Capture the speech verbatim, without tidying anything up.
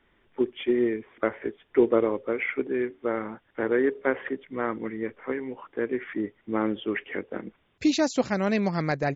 بودجه بسیج دو برابر شده و برای بسیج مأموریت‌های مختلفی منظور کردن. پیش از سخنان محمد علی